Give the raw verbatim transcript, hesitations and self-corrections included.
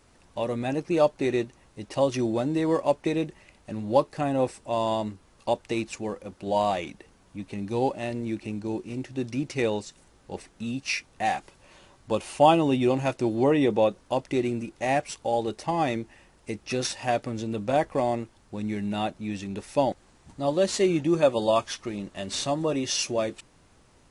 automatically updated. It tells you when they were updated and what kind of um, updates were applied. You can go and you can go into the details of each app. But finally, you don't have to worry about updating the apps all the time. It just happens in the background when you're not using the phone. Now let's say you do have a lock screen and somebody swipes